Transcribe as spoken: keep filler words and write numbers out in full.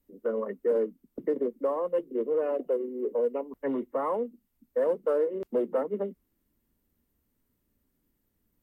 ra ngoài chơi. Cái việc đó nó diễn ra từ hồi năm hai nghìn mười sáu kéo tới mười tám tháng